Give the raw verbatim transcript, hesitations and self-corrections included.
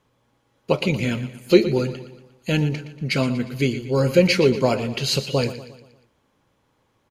Buckingham, Fleetwood, and John McVie were eventually brought in to supply them.